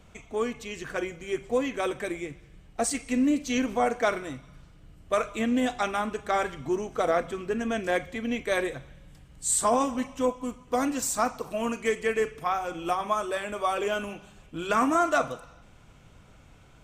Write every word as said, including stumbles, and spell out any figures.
कोई चीज़ खरीदीए, कोई गल करिए, असी किन्नी चीर फाड़ करने, पर इन्ने आनंद कारज गुरु घरां च हुंदे ने। मैं नैगेटिव नहीं कह रहा, सौ विचों कोई पंज सत्त होणगे जिहड़े लावां लैण वालियां नूं लावां दा